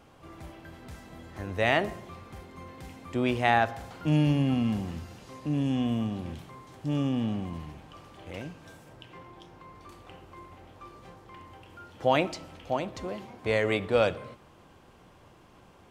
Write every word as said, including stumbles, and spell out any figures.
And then, do we have mm, mm, mm? Okay. Point, point to it. Very good.